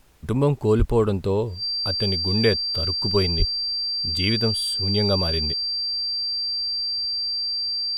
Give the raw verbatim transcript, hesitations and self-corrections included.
కుటుంబం కోల్పోవడంతో అతని గుండె తరుక్కుపోయింది, జీవితం శూన్యంగా మారింది.